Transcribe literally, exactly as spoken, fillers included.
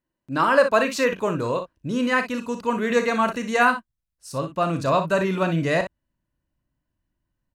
ನಾಳೆ ಪರೀಕ್ಷೆ ಇಟ್ಕೊಂಡು ನೀನ್ ಯಾಕ್ ಇಲ್ಲ್ ಕೂತ್ಕೊಂಡ್ ವಿಡಿಯೋ ಗೇಮ್ ಆಡ್ತಿದ್ಯಾ? ಸ್ವಲ್ಪನೂ ಜವಾಬ್ದಾರಿ ಇಲ್ವಾ ನಿಂಗೆ?